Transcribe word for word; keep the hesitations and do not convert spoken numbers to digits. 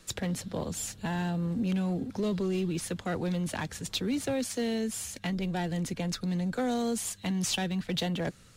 principles. Um, you know, globally, we support women's access to resources, ending violence against women and girls, and striving for gender